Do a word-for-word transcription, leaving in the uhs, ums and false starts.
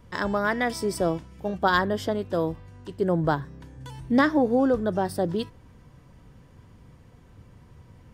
ang mga narsiso kung paano siya nito itinumba. Nahuhulog na ba sa beat?